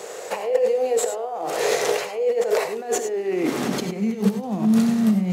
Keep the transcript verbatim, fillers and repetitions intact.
과일을 이용해서 과일에서 단맛을 이렇게 내려고